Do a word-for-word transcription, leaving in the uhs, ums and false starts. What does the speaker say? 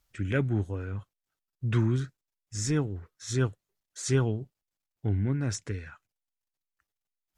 du laboureur douze zéro zéro zéro au monastère.